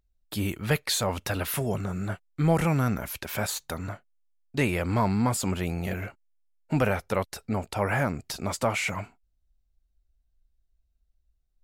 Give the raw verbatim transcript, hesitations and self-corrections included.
Becky väcks av telefonen morgonen efter festen. Det är mamma som ringer. Hon berättar att något har hänt Nastasja.